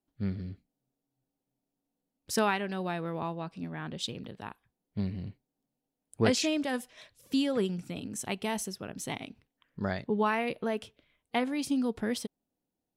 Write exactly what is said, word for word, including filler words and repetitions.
Mm-hmm. So I don't know why we're all walking around ashamed of that. Mm-hmm. Which, ashamed of feeling things, I guess is what I'm saying. Right. Why, like, every single person